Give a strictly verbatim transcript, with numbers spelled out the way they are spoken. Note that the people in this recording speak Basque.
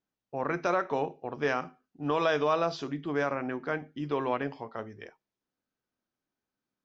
Horretarako, ordea, nola edo hala zuritu beharra neukan idoloaren jokabidea.